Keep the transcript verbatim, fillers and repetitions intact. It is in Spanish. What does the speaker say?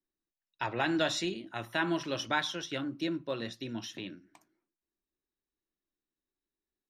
hablando así, alzamos los vasos y a un tiempo les dimos fin.